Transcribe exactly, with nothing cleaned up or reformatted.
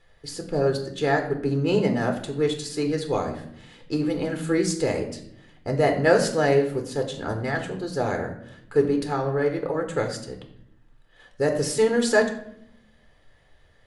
He supposed that Jack would be mean enough to wish to see his wife, even in a free state, and that no slave with such an unnatural desire could be tolerated or trusted. That the sooner such